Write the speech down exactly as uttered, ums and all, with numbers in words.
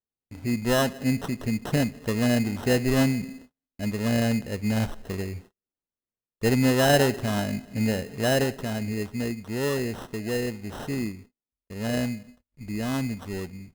He brought into contempt the land of Zebulun and the land of Naphtali. That in the latter time, in the latter time he has made glorious the way of the sea, the land beyond the Jordan,